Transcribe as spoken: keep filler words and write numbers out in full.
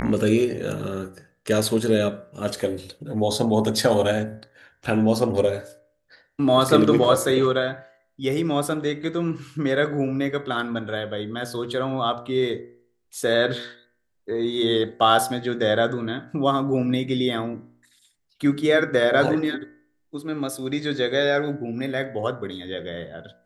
बताइए अ, क्या सोच रहे हैं आप आजकल। मौसम बहुत अच्छा हो रहा है। ठंड मौसम हो रहा है। इसके मौसम लिए तो कोई बहुत सही हो रहा है। यही मौसम देख के तो मेरा घूमने का प्लान बन रहा है भाई। मैं सोच रहा हूँ आपके शहर, ये पास में जो देहरादून है वहाँ घूमने के लिए आऊँ। क्योंकि यार देहरादून यार, उसमें मसूरी जो जगह है यार वो घूमने लायक बहुत बढ़िया जगह है यार।